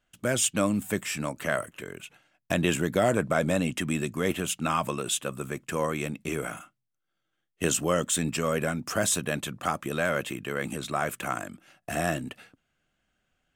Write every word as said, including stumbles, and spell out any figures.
best-known fictional characters, and is regarded by many to be the greatest novelist of the Victorian era. His works enjoyed unprecedented popularity during his lifetime and,